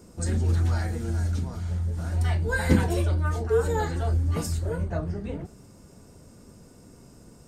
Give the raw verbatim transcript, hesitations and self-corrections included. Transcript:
Chỉ bộ thằng này đi bên này đúng rồi. Này,